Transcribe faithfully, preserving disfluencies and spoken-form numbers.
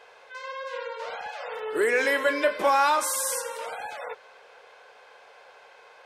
Reliving the past.